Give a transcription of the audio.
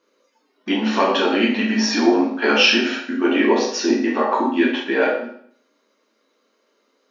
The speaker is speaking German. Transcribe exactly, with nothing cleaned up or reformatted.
Infanteriedivision per Schiff über die Ostsee evakuiert werden.